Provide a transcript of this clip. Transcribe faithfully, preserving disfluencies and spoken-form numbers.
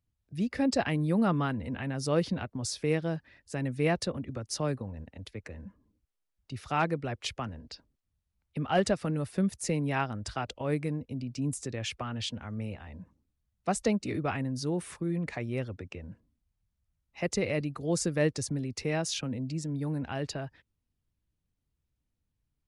Wie könnte ein junger Mann in einer solchen Atmosphäre seine Werte und Überzeugungen entwickeln? Die Frage bleibt spannend. Im Alter von nur fünfzehn Jahren trat Eugen in die Dienste der spanischen Armee ein. Was denkt ihr über einen so frühen Karrierebeginn? Hätte er die große Welt des Militärs schon in diesem jungen Alter